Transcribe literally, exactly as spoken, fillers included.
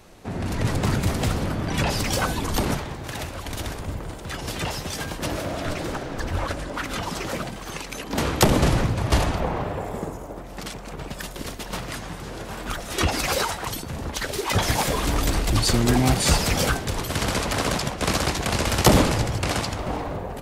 So nice.